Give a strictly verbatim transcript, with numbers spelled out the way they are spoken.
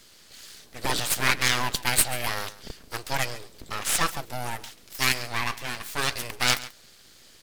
because it's right now, it's basically, uh, I'm putting a shuffleboard thing right up here in the front and the back